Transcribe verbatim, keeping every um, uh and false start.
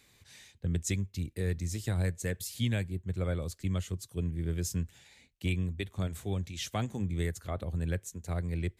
Damit sinkt die, äh, die Sicherheit. Selbst China geht mittlerweile aus Klimaschutzgründen, wie wir wissen, gegen Bitcoin vor. Und die Schwankungen, die wir jetzt gerade auch in den letzten Tagen erlebt